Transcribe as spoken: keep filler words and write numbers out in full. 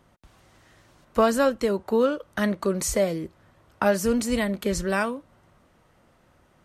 Posa el teu cul en consell, els uns diran que és blau...